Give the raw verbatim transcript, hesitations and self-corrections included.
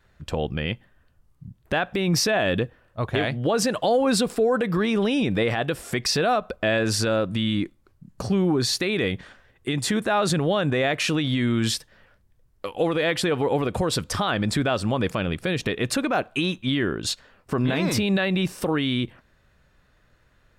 told me. That being said, okay. it wasn't always a four-degree lean. They had to fix it up, as uh, the clue was stating. In two thousand one, they actually used... Over the actually over, over the course of time, in two thousand one, they finally finished it. It took about eight years, from mm. nineteen ninety-three